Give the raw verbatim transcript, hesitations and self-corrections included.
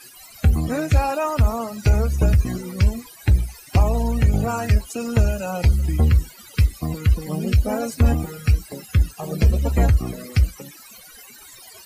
'Cause I don't understand you. Oh, you are yet to learn how to be. When we first met, I will never forget.